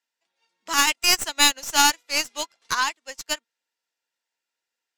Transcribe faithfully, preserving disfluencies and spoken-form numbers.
भारतीय समय अनुसार फेसबुक आठ बजकर